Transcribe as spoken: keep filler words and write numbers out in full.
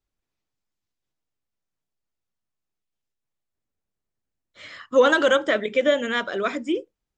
هو انا جربت قبل كده ان انا ابقى لوحدي،